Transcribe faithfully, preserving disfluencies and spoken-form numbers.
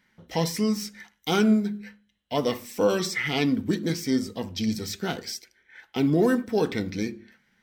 apostles and are the first-hand witnesses of Jesus Christ. And more importantly,